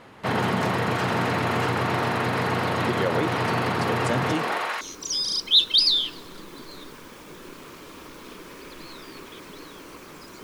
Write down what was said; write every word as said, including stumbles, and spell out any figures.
Give you a week until it's empty.